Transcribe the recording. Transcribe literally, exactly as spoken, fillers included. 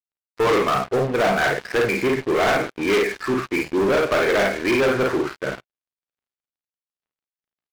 Forma un gran arc semicircular i és sostinguda per grans bigues de fusta.